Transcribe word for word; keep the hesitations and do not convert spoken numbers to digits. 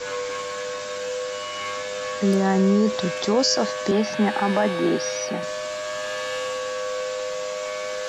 Леонид Утесов. Песня об Одессе.